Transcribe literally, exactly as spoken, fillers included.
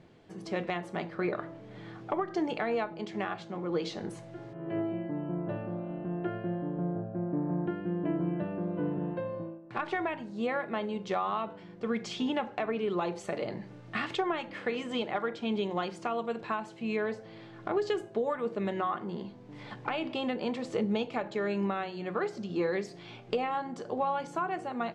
to advance my career. I worked in the area of international relations. After about a year at my new job, the routine of everyday life set in. After my crazy and ever-changing lifestyle over the past few years, I was just bored with the monotony. I had gained an interest in makeup during my university years, and while I saw it as my